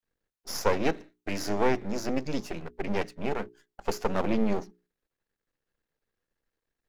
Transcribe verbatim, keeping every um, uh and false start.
Совет призывает незамедлительно принять меры к восстановлению